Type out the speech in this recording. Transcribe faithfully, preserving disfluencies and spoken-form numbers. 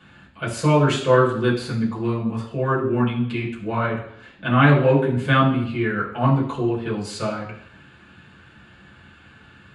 I saw their starved lips in the gloom, with horrid warning gaped wide, and I awoke and found me here on the cold hillside.